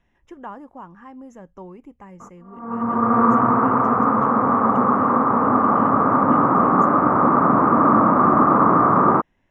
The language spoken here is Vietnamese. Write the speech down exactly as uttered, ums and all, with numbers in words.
Trước đó thì khoảng hai mươi giờ tối thì tài xế Nguyễn Bá Đức sinh năm một nghìn chín trăm chín mươi trú tại huyện Nghệ An đã điều khiển xe